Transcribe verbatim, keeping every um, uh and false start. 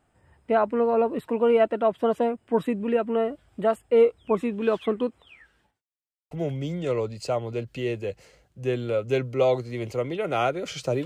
তে আপোনালোক অলপ স্ক্ৰল কৰি ইয়াত এটা অপশ্যন আছে proceed বুলি আপুনি জাস্ট এই proceed বুলি অপশ্যনটোত come un mignolo diciamo del piede del del blog di diventare milionario ci sta